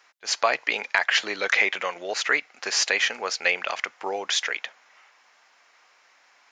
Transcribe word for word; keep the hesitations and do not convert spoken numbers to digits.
Despite being actually located on Wall Street, this station was named after Broad Street.